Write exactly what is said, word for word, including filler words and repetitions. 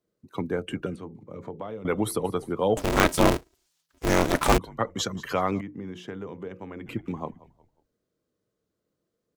Kommt der Typ dann so äh, vorbei und der wusste auch, dass wir rauchen. Also, ja, er kommt. Packt mich am Kragen, gibt mir eine Schelle und will einfach meine Kippen haben.